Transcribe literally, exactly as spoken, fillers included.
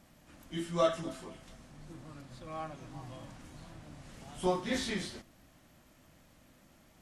if you are truthful. So this is